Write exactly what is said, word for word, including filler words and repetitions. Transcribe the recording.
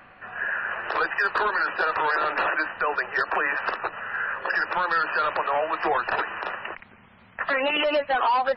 Let's get a perimeter set up around this building here, please. Let's get a perimeter set up on all the doors, please. Are you going to get them all the